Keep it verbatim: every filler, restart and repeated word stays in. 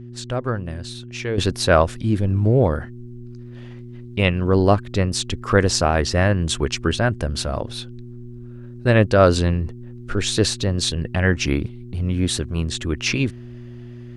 Stubbornness shows itself even more in reluctance to criticize ends which present themselves than it does in persistence and energy in use of means to achieve.